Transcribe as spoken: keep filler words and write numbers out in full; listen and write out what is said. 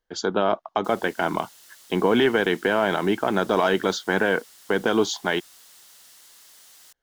seda aga tegema ning Oliver ei pea enam iga nädal haiglas verevedelust näitama.